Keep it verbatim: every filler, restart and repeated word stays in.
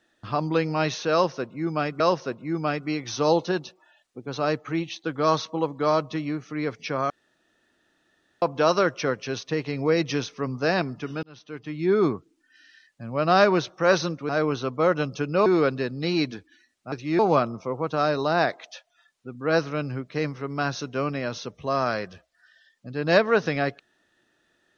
humbling myself that you might that you might be exalted, because I preached the gospel of God to you free of charge. I robbed other churches, taking wages from them to minister to you. And when I was present, I was a burden to no one and in need with you, no one for what I lacked. The brethren who came from Macedonia supplied. And in everything I